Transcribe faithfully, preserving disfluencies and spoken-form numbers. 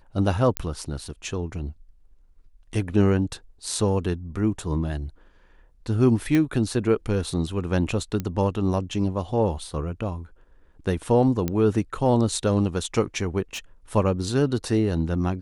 and the helplessness of children. Ignorant, sordid, brutal men, to whom few considerate persons would have entrusted the board and lodging of a horse or a dog. They formed the worthy cornerstone of a structure which, for absurdity and the